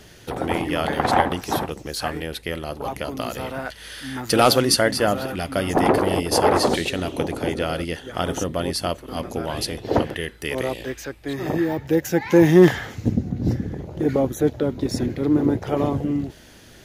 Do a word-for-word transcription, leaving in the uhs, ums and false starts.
में या लैंडस्लाइडिंग की सूरत में सामने उसके हालात वाक़यात आ रहे हैं। चलास वाली साइड से आप इलाका ये देख रहे हैं, ये सारी सिचुएशन आपको दिखाई जा रही है। आरिफ रब्बानी साहब आपको वहाँ से अपडेट दे रहे हैं। आप देख सकते हैं आप देख सकते हैं कि बाबसेट टॉप के सेंटर में मैं खड़ा हूँ।